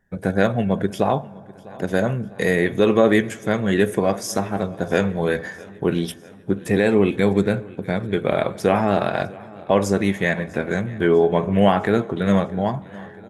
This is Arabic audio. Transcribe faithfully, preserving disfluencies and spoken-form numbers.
انت فاهم هما بيطلعوا، انت فاهم آه، يفضلوا بقى بيمشوا فاهم ويلفوا بقى في الصحراء، انت فاهم و... وال... والتلال والجو ده انت فاهم بيبقى بصراحة حوار ظريف يعني، انت فاهم بيبقوا مجموعة كده كلنا مجموعة،